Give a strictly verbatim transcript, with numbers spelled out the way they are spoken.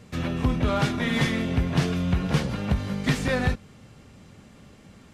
junto a ti.